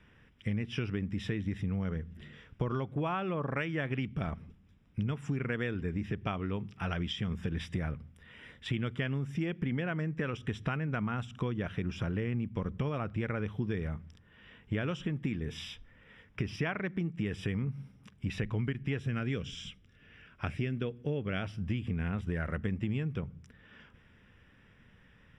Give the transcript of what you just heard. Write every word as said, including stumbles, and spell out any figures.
en Hechos veintiséis, diecinueve. Por lo cual, oh rey Agripa, no fui rebelde, dice Pablo, a la visión celestial, sino que anuncié primeramente a los que están en Damasco y a Jerusalén y por toda la tierra de Judea, y a los gentiles, que se arrepintiesen y se convirtiesen a Dios, haciendo obras dignas de arrepentimiento.